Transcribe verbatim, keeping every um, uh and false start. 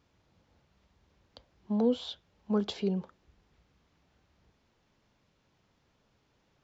муз мультфильм